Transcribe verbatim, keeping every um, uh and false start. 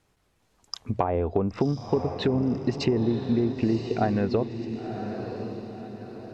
Bei Rundfunkproduktionen ist hier lediglich eine Sortierung